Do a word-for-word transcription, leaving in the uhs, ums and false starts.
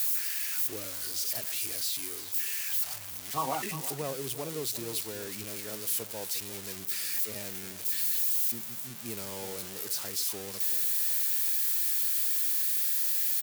was at P S U. Um, oh, wow. It, well, it was one of those deals where, you know, you're on the football team and, and you know, and it's high school. And